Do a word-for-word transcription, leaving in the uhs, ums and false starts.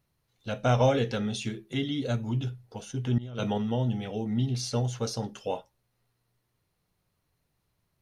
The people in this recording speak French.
La parole est à Monsieur Élie Aboud, pour soutenir l'amendement numéro mille cent soixante-trois.